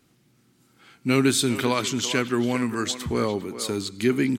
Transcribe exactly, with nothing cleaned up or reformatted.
Notice in Colossians chapter one and verse twelve, it says, giving